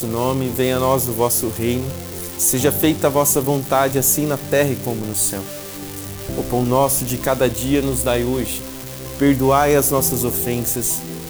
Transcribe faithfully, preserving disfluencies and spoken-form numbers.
nome, venha a nós o vosso reino, seja feita a vossa vontade, assim na terra como no céu. O pão nosso de cada dia nos dai hoje, perdoai as nossas ofensas,